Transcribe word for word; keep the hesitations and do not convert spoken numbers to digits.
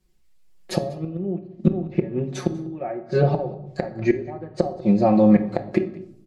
从幕幕田出来之后，感觉他在造型上都没有改变。